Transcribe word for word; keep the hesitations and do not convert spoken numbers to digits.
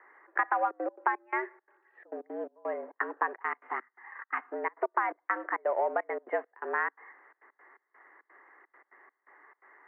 Katawang lupa niya, sumibol ang pag-asa at natupad ang kalooban ng Diyos Ama